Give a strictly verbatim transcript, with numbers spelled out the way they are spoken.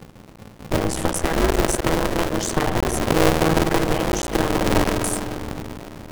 Les façanes estan arrebossades i amb carreus treballadors.